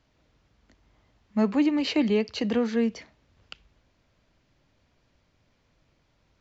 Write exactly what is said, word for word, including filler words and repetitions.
мы будем еще легче дружить